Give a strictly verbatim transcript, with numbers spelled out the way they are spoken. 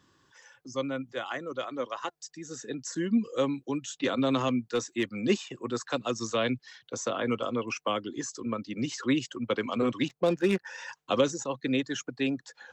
sondern der eine oder andere hat dieses Enzym ähm, und die anderen haben das eben nicht. Und es kann also sein, dass der ein oder andere Spargel isst und man die nicht riecht und bei dem anderen riecht man sie. Aber es ist auch genetisch bedingt